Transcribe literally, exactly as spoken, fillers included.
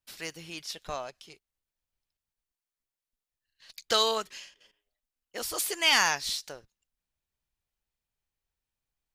Alfredo Hitchcock. Todo. Eu sou cineasta.